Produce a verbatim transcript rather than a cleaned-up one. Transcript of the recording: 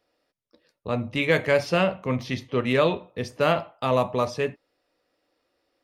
L'antiga casa consistorial està a la placeta.